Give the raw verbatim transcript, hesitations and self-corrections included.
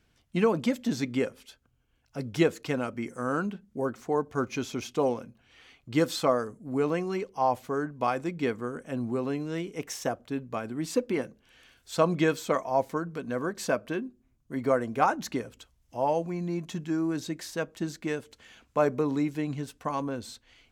You know, a gift is a gift. A gift cannot be earned, worked for, purchased, or stolen. Gifts are willingly offered by the giver and willingly accepted by the recipient. Some gifts are offered but never accepted. Regarding God's gift, all we need to do is accept His gift by believing His promise.